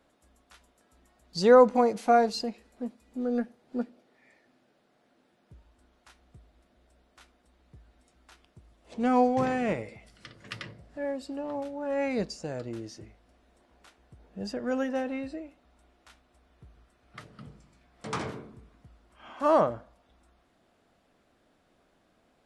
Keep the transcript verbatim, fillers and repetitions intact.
zero point five six. No way. There's no way it's that easy. Is it really that easy? Huh.